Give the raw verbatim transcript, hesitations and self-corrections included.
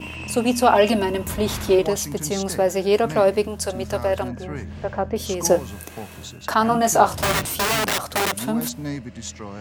sowie zur allgemeinen Pflicht jedes bzw. jeder Gläubigen zur Mitarbeit am Dienst der Katechese. Kanones achthundertvier und achthundertfünf